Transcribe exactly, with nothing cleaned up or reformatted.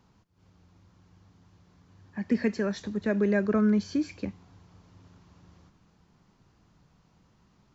А ты хотела чтобы у тебя были огромные сиськи?